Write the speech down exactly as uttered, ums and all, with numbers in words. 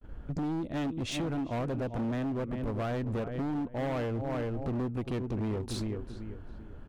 me and issued an order that the men were to provide their own oil, oil to lubricate the wheels.